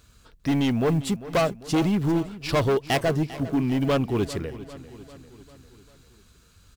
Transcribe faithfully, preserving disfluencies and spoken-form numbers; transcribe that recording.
তিনি মনচিপ্পা চেরিভু সহ একাধিক পুকুর নির্মাণ করেছিলেন।